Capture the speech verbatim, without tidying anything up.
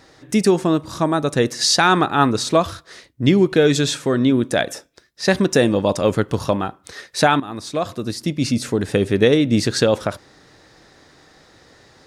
De titel van het programma dat heet Samen aan de slag, nieuwe keuzes voor een nieuwe tijd. Zeg meteen wel wat over het programma. Samen aan de slag, dat is typisch iets voor de V V D die zichzelf graag